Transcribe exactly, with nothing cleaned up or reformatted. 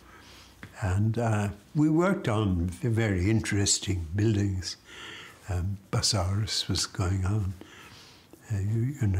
And uh, we worked on very interesting buildings. Um, Bazaars was going on, uh, you, you know,